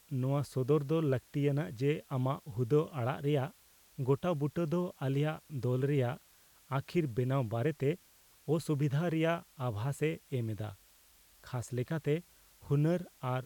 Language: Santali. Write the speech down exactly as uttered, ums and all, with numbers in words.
ᱱᱚᱶᱟ ᱥᱚᱫᱚᱨ ᱫᱚ ᱞᱟᱹᱠᱛᱤᱭᱟᱱᱟᱜ ᱡᱮ ᱟᱢᱟᱜ ᱦᱩᱫᱟᱹ ᱟᱲᱟᱜ ᱨᱮᱭᱟᱜ ᱜᱚᱴᱟᱵᱩᱴᱟᱹ ᱫᱚ ᱟᱞᱮᱭᱟᱜ ᱫᱚᱞ ᱨᱮᱭᱟᱜ ᱟᱹᱠᱷᱤᱨ ᱵᱮᱱᱟᱣ ᱵᱟᱨᱮᱛᱮ ᱚᱥᱩᱵᱤᱫᱷᱟ ᱨᱮᱭᱟᱜ ᱟᱵᱷᱟᱥ ᱮ ᱮᱢ ᱮᱫᱟ, ᱠᱷᱟᱥ ᱞᱮᱠᱟᱛᱮ ᱦᱩᱱᱟᱹᱨ ᱟᱨ